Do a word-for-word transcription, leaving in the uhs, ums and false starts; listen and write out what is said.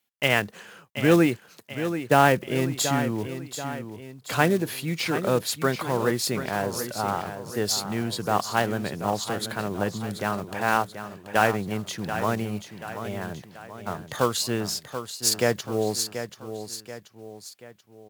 and really, really dive into kind of the future of sprint car racing as uh, this news about High Limit and All-Stars kind of led me down a path, diving into money and um, purses, schedules, schedules, schedules, schedules.